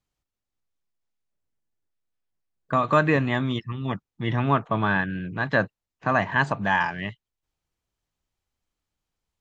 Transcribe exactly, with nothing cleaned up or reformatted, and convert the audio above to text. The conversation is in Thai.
ก็ก็เดือนเนี้ยมีทั้งหมดมีทั้งหมดประมาณน่าจะเท่าไหร่ห้าสัปดาห์ไหม